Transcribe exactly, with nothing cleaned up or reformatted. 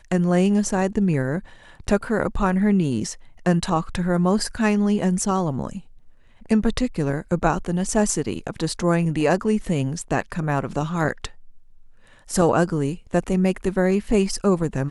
and laying aside the mirror, took her upon her knees and talked to her most kindly and solemnly, in particular about the necessity of destroying the ugly things that come out of the heart, so ugly that they make the very face over them